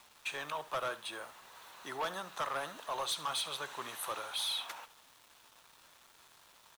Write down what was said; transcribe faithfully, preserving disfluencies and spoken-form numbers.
creixent al paratge i guanyen terreny a les masses de coníferes.